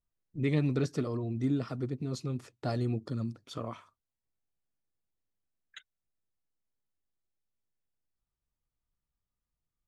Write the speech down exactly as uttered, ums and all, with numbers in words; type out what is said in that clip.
دي كانت مدرسة العلوم، دي اللي حببتني اصلا في التعليم والكلام ده بصراحة.